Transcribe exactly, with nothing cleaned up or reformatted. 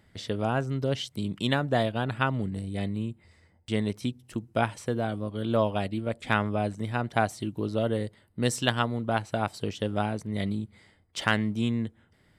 وزن داشتیم. اینم دقیقاً همونه، یعنی ژنتیک تو بحث در واقع لاغری و کم وزنی هم تاثیرگذاره، مثل همون بحث افزایش وزن. یعنی چندین